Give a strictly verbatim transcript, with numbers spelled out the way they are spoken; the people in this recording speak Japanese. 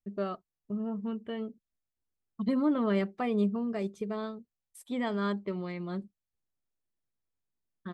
だから、うん、本当に、食べ物はやっぱり日本が一番好きだなって思います。